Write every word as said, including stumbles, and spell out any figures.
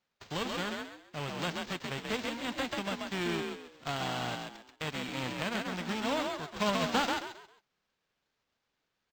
Hello, sir. I was left to take a vacation, and thanks so much to uh, Eddie and Jenna from the Green Horn for calling us up.